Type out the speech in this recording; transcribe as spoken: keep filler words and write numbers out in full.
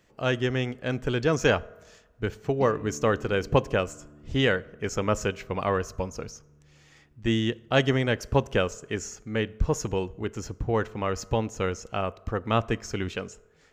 iGaming Intelligentsia. Before we start today's podcast, here is a message from our sponsors. The iGaming Next podcast is made possible with the support from our sponsors at Pragmatic Solutions.